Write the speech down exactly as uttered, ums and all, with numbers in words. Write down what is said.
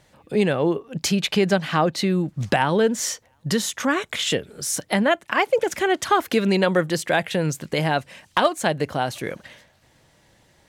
you know, teach kids on how to balance distractions. And that I think that's kind of tough given the number of distractions that they have outside the classroom.